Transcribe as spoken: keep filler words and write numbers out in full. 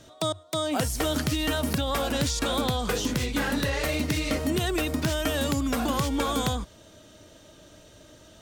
از وقتی رفت دانشگاه بهش میگن لیدی، نمیپره اون با ما.